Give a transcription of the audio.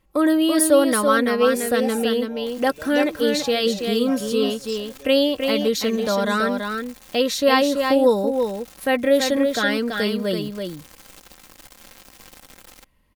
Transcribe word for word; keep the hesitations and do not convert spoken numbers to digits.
उणिवीह सौ नवानवे सन में ॾखण एशियाई गेम्स जे टिएं एडिशन दौरान एशियाई खो फेडरेशन क़ाइमु कई वई।